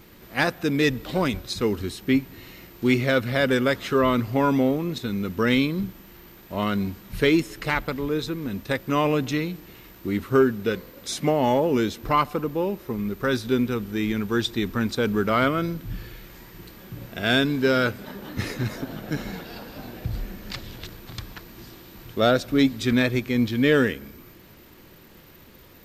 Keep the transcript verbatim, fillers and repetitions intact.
At the midpoint, so to speak, we have had a lecture on hormones and the brain, on faith, capitalism, and technology. We've heard that small is profitable from the president of the University of Prince Edward Island. And uh, last week, genetic engineering.